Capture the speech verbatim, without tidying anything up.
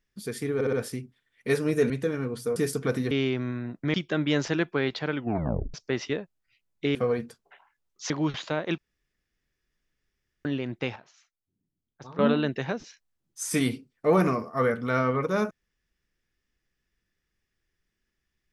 Se sirve así. Es muy delicioso, me gustó. Sí, es tu platillo Em, me- y también se le puede echar alguna especia. Eh, favorito. se gusta el con lentejas. ¿Has probado las Ah, lentejas? sí. O bueno, a ver, la verdad,